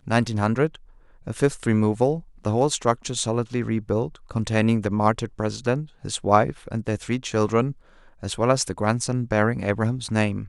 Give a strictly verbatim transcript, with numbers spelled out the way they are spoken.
nineteen hundred, a fifth removal, the whole structure solidly rebuilt, containing the martyred president, his wife, and their three children, as well as the grandson bearing Abraham's name.